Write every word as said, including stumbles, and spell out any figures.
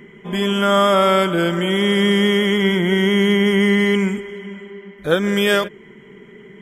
بالعالمين. أم يقولون